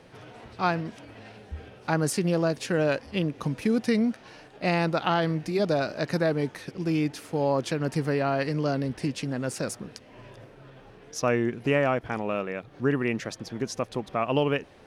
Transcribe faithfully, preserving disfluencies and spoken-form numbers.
I'm I'm a senior lecturer in computing, and I'm the other academic lead for generative A I in learning, teaching, and assessment. So the A I panel earlier, really, really interesting. Some good stuff talked about. A lot of it